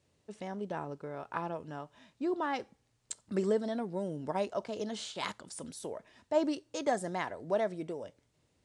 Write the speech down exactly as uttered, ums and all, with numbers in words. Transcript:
Family Dollar, girl. I don't know. You might be living in a room, right? Okay, in a shack of some sort. Baby, it doesn't matter. Whatever you're doing.